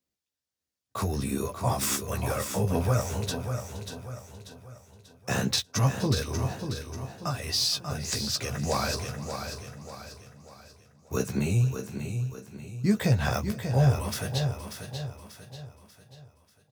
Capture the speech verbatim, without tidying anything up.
cool you off when you're overwhelmed, and drop a little ice when things get wild. With me, with me, with me, you can have all of it.